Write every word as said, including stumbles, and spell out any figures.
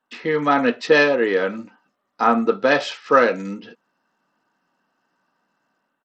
humanitarian and the best friend